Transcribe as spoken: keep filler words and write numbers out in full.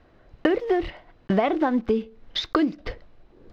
Urður verðandi skuld.